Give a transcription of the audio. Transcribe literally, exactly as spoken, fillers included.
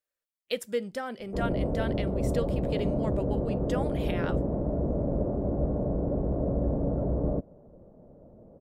It's been done and done and done, and we still keep getting more, but what we don't have